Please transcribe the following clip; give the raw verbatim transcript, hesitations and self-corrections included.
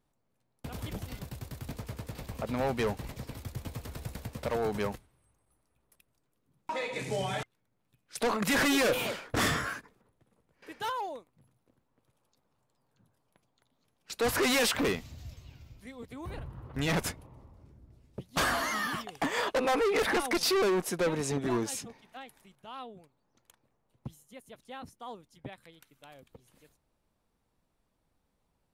Одного убил. Второго убил. Что? Где хае? Ты даун! Что с хаешкой? Ты, ты умер? Нет. Она наверх отскочила и вот сюда приземлилась. Ты даун. Пиздец, я в тебя встал, и в тебя хае кидаю, пиздец.